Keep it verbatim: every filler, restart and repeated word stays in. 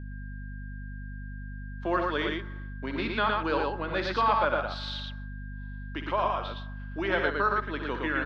Fourthly, we need not wilt when they scoff at us, because we have a perfectly coherent